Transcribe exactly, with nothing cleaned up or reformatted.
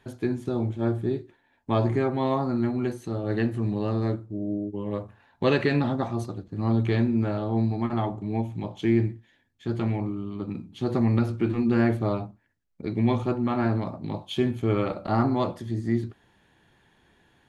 ناس تنسى ومش عارف ايه. بعد كده مرة واحدة نلاقيهم لسه راجعين في المدرج و... ولا كأن حاجة حصلت يعني، ولا كأن هم منعوا الجمهور في ماتشين، شتموا ال... شتموا الناس بدون داعي، فالجمهور خد منع ماتشين في أهم وقت في السيزون.